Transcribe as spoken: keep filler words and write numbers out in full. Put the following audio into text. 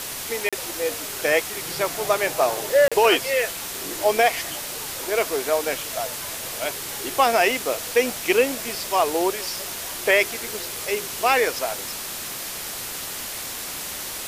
Eminentemente técnico, isso é fundamental. Dois, honesto. Primeira coisa, é a honestidade. Né? E Parnaíba tem grandes valores técnicos em várias áreas.